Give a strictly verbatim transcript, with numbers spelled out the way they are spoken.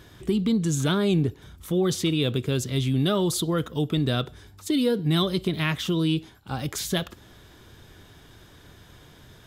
They've been designed for Cydia because, as you know, Sork opened up Cydia. Now it can actually uh, accept